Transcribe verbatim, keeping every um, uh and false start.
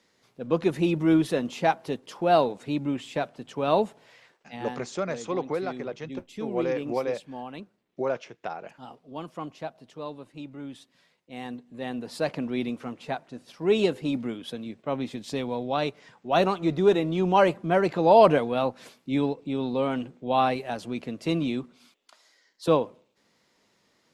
The book of Hebrews and chapter twelve. Hebrews chapter twelve. L'oppressione è solo quella che la gente vuole, vuole, vuole accettare. Uh, one from chapter twelve of Hebrews, and then the second reading from chapter three of Hebrews. And you probably should say, well, why why don't you do it in numerical order? Well, you'll you'll learn why as we continue. So,